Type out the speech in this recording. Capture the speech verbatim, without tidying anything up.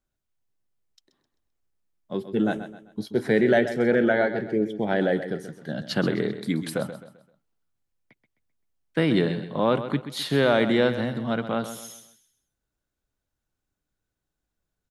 और उस पे उस पे फेरी लाइट्स वगैरह लगा करके उसको हाईलाइट कर सकते हैं, अच्छा लगेगा, क्यूट सा। सही है। और कुछ आइडियाज हैं तुम्हारे पास?